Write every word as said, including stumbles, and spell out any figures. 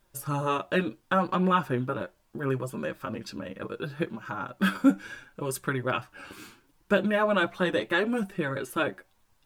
Haha. And um, I'm laughing, but it really wasn't that funny to me. It, it hurt my heart. It was pretty rough. But now when I play that game with her, it's like,